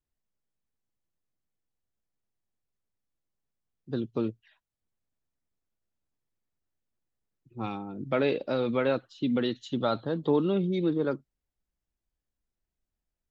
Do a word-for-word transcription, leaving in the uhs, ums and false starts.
बिल्कुल। हाँ, बड़े अ, बड़े अच्छी बड़ी अच्छी बात है, दोनों ही मुझे लग